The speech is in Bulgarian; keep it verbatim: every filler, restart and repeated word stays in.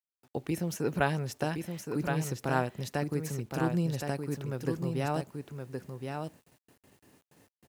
Опитвам се да правя неща, да които правя ми се неща, правят. Неща, които, които са ми трудни, неща, които ме вдъхновяват, които ме вдъхновяват.